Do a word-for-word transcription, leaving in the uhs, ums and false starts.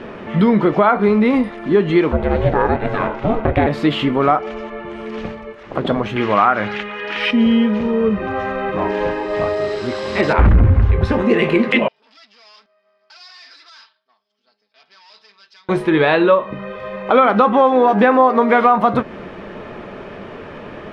Dunque qua quindi io giro, continuo a girare, esatto, perché se scivola facciamo scivolare. Scivolo. No, esatto. E possiamo dire che il tuo questo livello. Allora dopo abbiamo non vi avevamo fatto